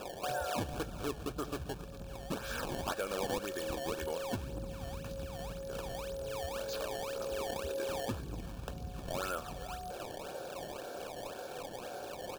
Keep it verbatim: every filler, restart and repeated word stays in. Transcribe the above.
I don't know what anything will anymore. That's how I don't know. I don't know.